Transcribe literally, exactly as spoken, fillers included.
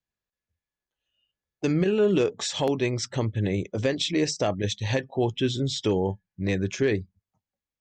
The Miller-Lux Holdings Company eventually established a headquarters and store near the tree.